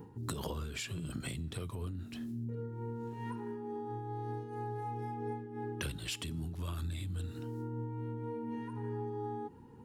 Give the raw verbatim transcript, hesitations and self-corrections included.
Geräusche im Hintergrund, deine Stimmung wahrnehmen.